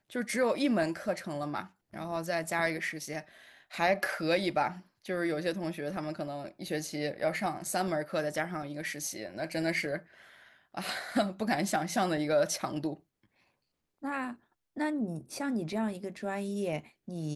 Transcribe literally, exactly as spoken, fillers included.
就只有一门课程了嘛，然后再加上一个实习，还可以吧。就是有些同学他们可能一学期要上三门课，再加上一个实习，那真的是啊，不敢想象的一个强度。那那你像你这样一个专业，你